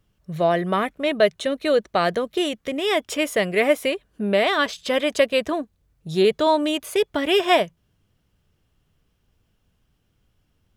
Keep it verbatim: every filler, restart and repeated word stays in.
Walmart में बच्चों के उत्पादों के इतने अच्छे संग्रह से मैं आश्चर्यचकित हूँ। ये तो उम्मीद से परे है!